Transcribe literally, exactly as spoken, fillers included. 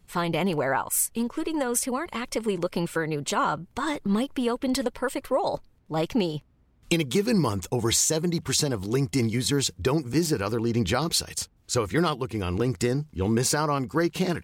Find anywhere else, including those who aren't actively looking for a new job, but might be open to the perfect role, like me. In a given month, over seventy percent of LinkedIn users don't visit other leading job sites. So if you're not looking on LinkedIn, you'll miss out on great candidates